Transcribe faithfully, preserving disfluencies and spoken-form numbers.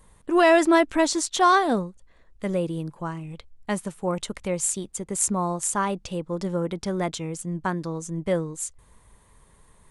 "But where is my precious child?" the lady inquired, as the four took their seats at the small side table devoted to ledgers and bundles and bills.